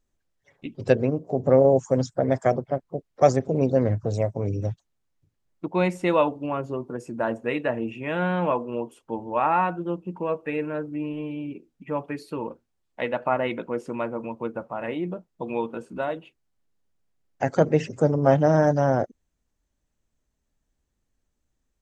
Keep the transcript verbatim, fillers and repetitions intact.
E também comprou, foi no supermercado para fazer comida mesmo, cozinhar comida. Tu conheceu algumas outras cidades daí da região, alguns outros povoados, ou ficou apenas em João Pessoa? Aí da Paraíba, conheceu mais alguma coisa da Paraíba? Alguma outra cidade? Acabei ficando mais na, na,